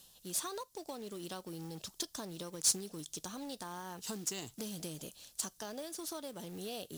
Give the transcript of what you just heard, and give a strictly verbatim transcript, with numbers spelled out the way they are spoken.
이 산업보건의로 일하고 있는 독특한 이력을 지니고 있기도 합니다. 현재? 네네네. 작가는 소설의 말미에 이